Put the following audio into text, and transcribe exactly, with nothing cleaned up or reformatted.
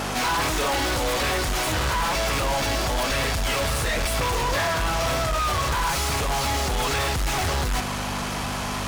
I don't want it, I don't want it. Your sex goes down. I don't want it.